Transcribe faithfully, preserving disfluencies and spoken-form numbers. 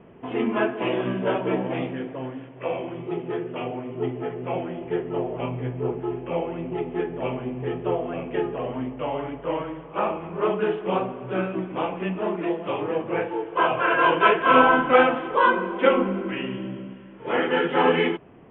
Matilda with me, going, going, going, going, going, going, going, going, going, going, going, up from the squatters, mounting on the thoroughbred, up from the trumpets, one, two, three, where the jolly